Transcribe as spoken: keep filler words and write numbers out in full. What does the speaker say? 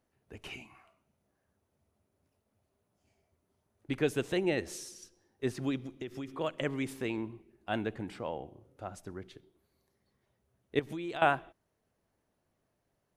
the King. Because the thing is, is we've, if we've got everything under control, Pastor Richard, if we are